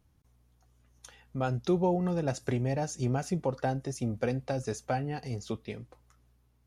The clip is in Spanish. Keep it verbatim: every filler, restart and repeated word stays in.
Mantuvo una de las primeras y más importantes imprentas de España en su tiempo.